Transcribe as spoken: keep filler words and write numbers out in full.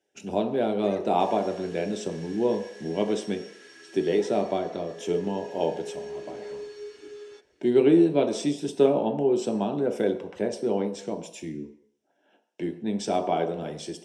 Håndværkere, der arbejder blandt andet som murer, murarbejdsmænd, stilladsarbejdere, tømrere og betonarbejdere. Byggeriet var det sidste større område, som manglede at falde på plads ved overenskomst tyve. Bygningsarbejderne har insisteret